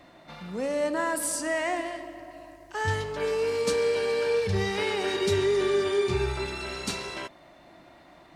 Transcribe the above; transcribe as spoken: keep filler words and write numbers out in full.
When I said I need